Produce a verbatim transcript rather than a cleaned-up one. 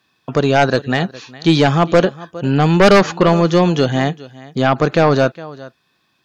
पर याद रखना है कि यहाँ पर नंबर ऑफ क्रोमोजोम जो है यहाँ पर क्या हो जाता है,